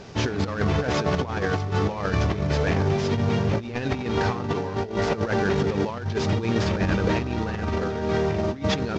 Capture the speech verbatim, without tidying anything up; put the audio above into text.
Pictures are impressive flyers with large wingspans. The Andean condor holds the record for the largest wingspan of any land bird, reaching up